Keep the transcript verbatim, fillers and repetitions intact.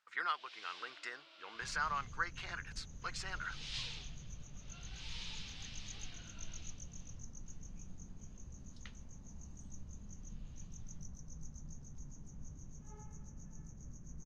If you're not looking on LinkedIn, you'll miss out on great candidates like Sandra.